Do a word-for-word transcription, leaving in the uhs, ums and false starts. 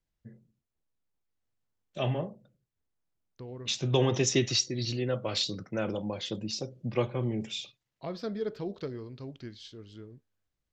Ama Doğru. işte domates yetiştiriciliğine başladık. Nereden başladıysak bırakamıyoruz. Abi sen bir yere tavuk da diyordun. Tavuk da yetiştiriyoruz diyordun.